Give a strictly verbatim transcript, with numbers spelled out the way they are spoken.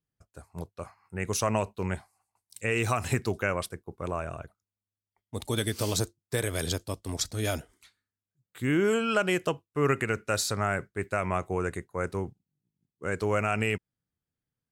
Että, mutta niin kuin sanottu, niin ei ihan niin tukevasti kuin pelaaja-aika. Mutta kuitenkin tuollaiset terveelliset tottumukset on jäänyt. Kyllä niitä on pyrkinyt tässä näin pitämään kuitenkin, kun ei tule ei tule enää niin